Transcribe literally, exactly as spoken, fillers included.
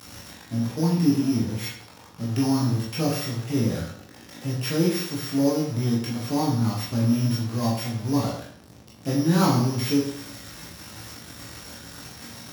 and pointed ears adorned with tufts of hair had traced the slaughtered deer to the farmhouse by means of drops of blood. And now Lucius